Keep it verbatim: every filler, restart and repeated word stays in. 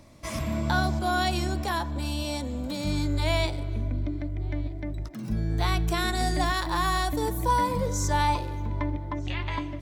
Oh boy, you got me in a minute. That kind of love at first sight.